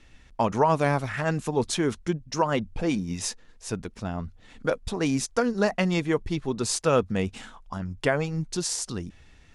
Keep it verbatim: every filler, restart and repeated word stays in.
"I'd rather have a handful or two of good dried peas," said the clown. "But please don't let any of your people disturb me. I'm going to sleep."